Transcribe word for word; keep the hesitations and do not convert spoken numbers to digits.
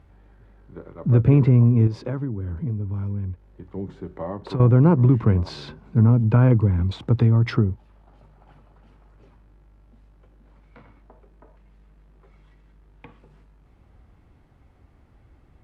The painting is everywhere in the violin. So they're not blueprints, they're not diagrams, but they are true.